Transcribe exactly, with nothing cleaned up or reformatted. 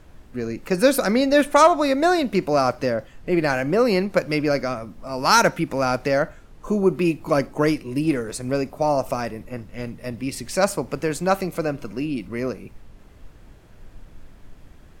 really, because there's, I mean, there's probably a million people out there, maybe not a million, but maybe like a, a lot of people out there who would be like great leaders and really qualified and, and, and, and be successful, but there's nothing for them to lead, really.